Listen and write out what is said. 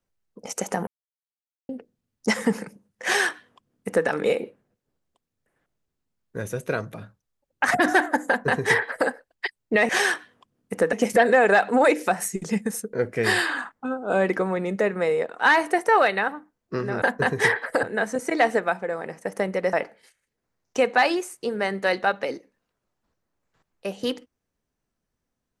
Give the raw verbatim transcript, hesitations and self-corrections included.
Este está muy... Este también. No, esa es trampa. No es... Estos aquí están de verdad muy fáciles. Ok. A ver, como un intermedio. Ah, esta está buena. No, Ujú. no sé si la sepas, pero bueno, esta está interesante. A ver, ¿qué país inventó el papel? Egipto,